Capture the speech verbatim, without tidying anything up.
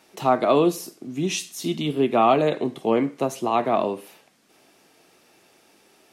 Tagaus wischt sie die Regale und räumt das Lager auf.